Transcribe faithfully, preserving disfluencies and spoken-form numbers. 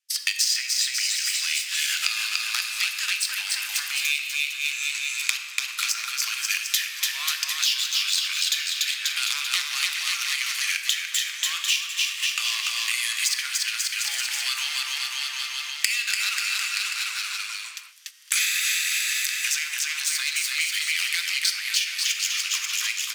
Maybe I got the expansion, which was really cool.